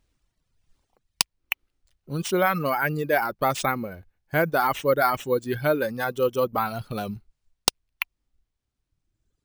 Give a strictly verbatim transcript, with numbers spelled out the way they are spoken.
Ŋutsu la nɔ anyi ɖe akpasa me heda afɔ ɖe afɔ dzi hele nyadzɔdzɔgbalẽ xlẽm.